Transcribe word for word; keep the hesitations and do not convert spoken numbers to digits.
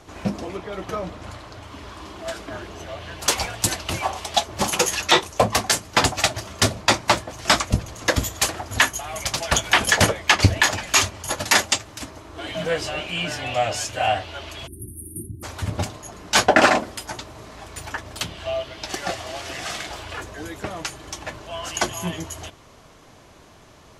Oh, look at her come. There's an easy mustache. Here they come.